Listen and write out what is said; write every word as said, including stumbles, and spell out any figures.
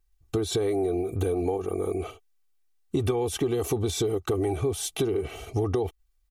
för sängen den morgonen. Idag skulle jag få besök av min hustru, vår dotter.